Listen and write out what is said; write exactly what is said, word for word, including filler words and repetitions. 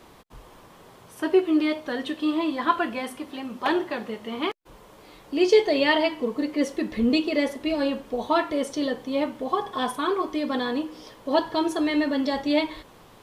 सभी भिंडियाँ तल चुकी हैं। यहाँ पर गैस की फ्लेम बंद कर देते हैं। लीजिए तैयार है कुरकुरी क्रिस्पी भिंडी की रेसिपी और ये बहुत टेस्टी लगती है, बहुत आसान होती है बनानी, बहुत कम समय में बन जाती है।